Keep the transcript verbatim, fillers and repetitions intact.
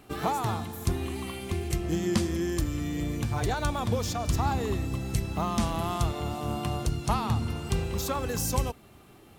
Ha. Hayana mabosha tai. Ah. Ha. We serve the Son of